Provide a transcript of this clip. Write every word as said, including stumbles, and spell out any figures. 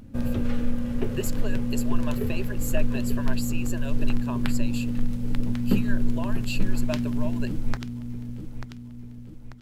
This clip is one of my favorite segments from our season opening conversation. Here, Lauren shares about the role that